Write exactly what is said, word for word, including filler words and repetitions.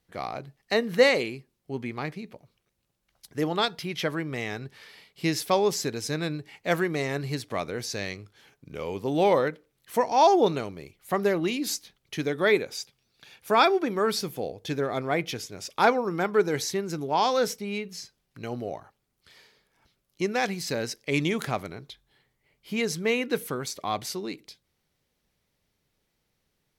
God, and they will be my people. They will not teach every man his fellow citizen and every man his brother, saying, Know the Lord, for all will know me, from their least to their greatest. For I will be merciful to their unrighteousness. I will remember their sins and lawless deeds no more. In that he says, a new covenant, he has made the first obsolete.